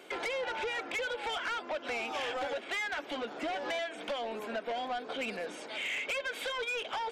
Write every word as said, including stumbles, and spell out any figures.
Indeed appear beautiful outwardly, but within are full of dead men's bones and of all uncleanness. Even so ye also